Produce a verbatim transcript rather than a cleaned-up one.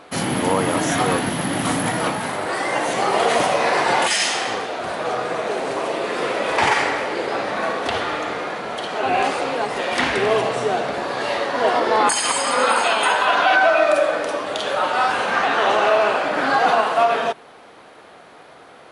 おー、安い。